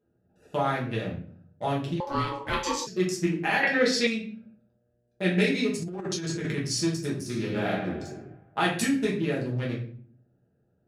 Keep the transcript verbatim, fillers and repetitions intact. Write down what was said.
find them on key three. It's just, it's the accuracy, and maybe it's more just the consistency of accuracy. I do think he has a winning